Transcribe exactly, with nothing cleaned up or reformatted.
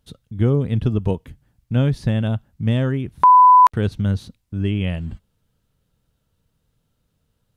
go into the book. No Santa, Merry f***ing Christmas, the end.